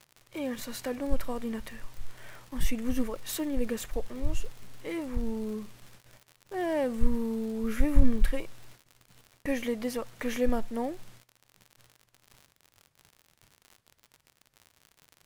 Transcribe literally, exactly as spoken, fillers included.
et elle s'installe dans votre ordinateur. Ensuite, vous ouvrez Sony Vegas Pro onze et vous... Et vous... Je vais vous montrer que je l'ai dés... que je l'ai maintenant.